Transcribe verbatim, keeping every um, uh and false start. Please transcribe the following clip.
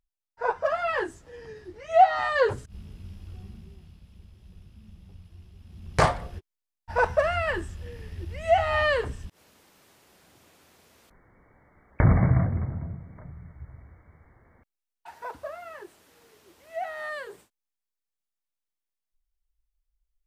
Yes! Yes! Yes! Yes!